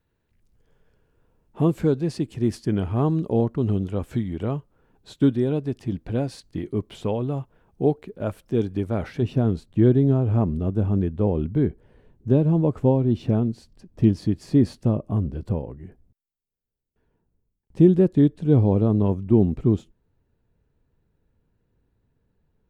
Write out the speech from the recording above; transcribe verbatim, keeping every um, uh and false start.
Han föddes i Kristinehamn artonhundrafyra, studerade till präst i Uppsala och efter diverse tjänstgöringar hamnade han i Dalby, där han var kvar i tjänst till sitt sista andetag. Till det yttre har han av domprost